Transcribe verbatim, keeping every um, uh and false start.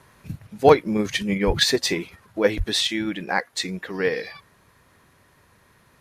Voight moved to New York City, where he pursued an acting career.